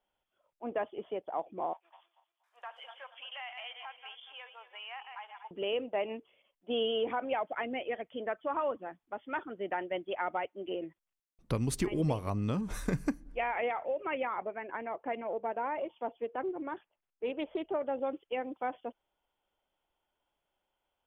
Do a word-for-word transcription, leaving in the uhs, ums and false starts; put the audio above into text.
Und das ist jetzt auch morgen. Das ist für viele Eltern, wie ich hier so sehe, ein Problem, denn die haben ja auf einmal ihre Kinder zu Hause. Was machen sie dann, wenn sie arbeiten gehen? Dann muss die Oma ran, ne? Ja, ja, Oma ja, aber wenn eine, keine Oma da ist, was wird dann gemacht? Babysitter oder sonst irgendwas? Das